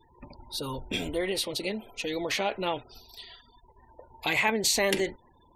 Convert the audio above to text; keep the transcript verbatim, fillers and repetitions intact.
So there it is once again. Show you one more shot. Now, I haven't sanded